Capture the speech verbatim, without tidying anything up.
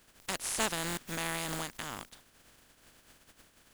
At seven, Marian went out.